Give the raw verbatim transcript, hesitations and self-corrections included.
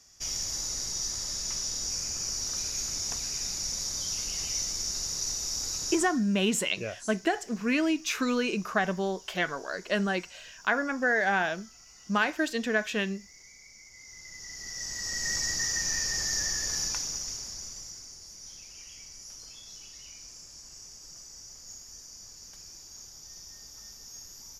is amazing. Yes. Like, that's really, truly incredible camera work. And, like, I remember um, my first introduction...